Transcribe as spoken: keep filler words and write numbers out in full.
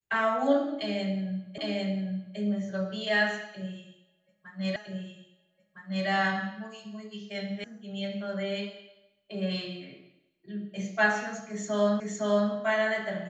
Aún en, en, en nuestros días, eh, de manera, eh, de manera muy, muy vigente, el sentimiento de eh, espacios que son, que son para determinar